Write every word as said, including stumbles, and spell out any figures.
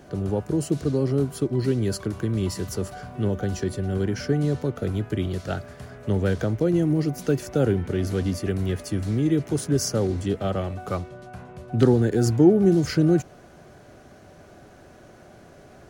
Этому вопросу продолжаются уже несколько месяцев, но окончательного решения пока не принято. Новая компания может стать вторым производителем нефти в мире после Saudi Aramco. Дроны эс бэ у минувшей ночью